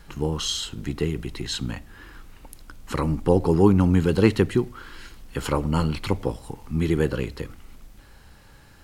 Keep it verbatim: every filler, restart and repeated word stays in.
vos vi debitis me. Fra un poco voi non mi vedrete più e fra un altro poco mi rivedrete.